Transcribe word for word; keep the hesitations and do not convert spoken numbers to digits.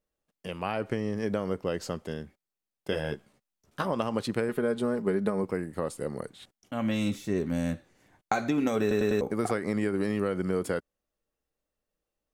in my opinion, it don't look like something that, I don't know how much he paid for that joint, but it don't look like it cost that much. I mean, shit, man. I do know that it, it looks like any other any run of the mill tattoo.